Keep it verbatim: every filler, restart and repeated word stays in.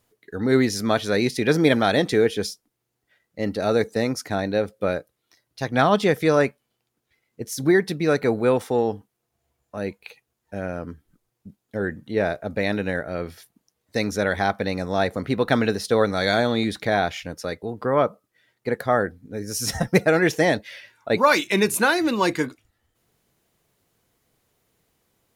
or movies as much as I used to. It doesn't mean I'm not into it, it's just into other things kind of. But technology, I feel like it's weird to be like a willful, like, um, or yeah, abandoner of things that are happening in life. When people come into the store and they're like, I only use cash. And it's like, well, grow up, get a card. Like, this is, I mean, I don't understand. Like, right. And it's not even like a,